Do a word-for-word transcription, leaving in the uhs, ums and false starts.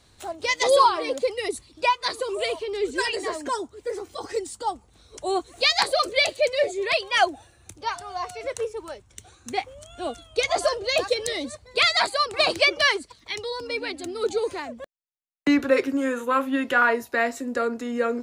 Get there some breaking news. Get there some breaking news right now. There's a skull. There's a fucking skull. Oh, get there some breaking news right now. That, no, that's just a piece of wood. That, no, get there some breaking news. Get there some breaking news. In Blumby Woods, I'm no joking. Breaking news. Love you guys. Bess and Dundee Young.